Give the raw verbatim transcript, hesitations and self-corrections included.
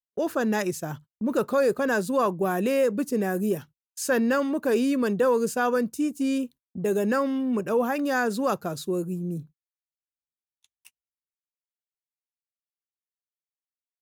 ƙofar na isa muka kauye kana zuwa Gwale Bitinariya. Sannan muka yi Mandawari sabon titi daga nan mu ɗau hanya zuwa kasuwar Rimi.